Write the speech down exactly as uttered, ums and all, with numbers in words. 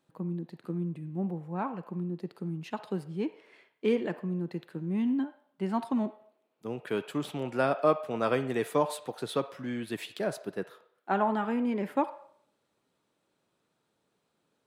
communauté de communes du Mont-Beauvoir, la communauté de communes Chartreuse-Guiers et la communauté de communes des Entremonts. Donc euh, tout ce monde-là, hop, on a réuni les forces pour que ce soit plus efficace peut-être. Alors on a réuni les forces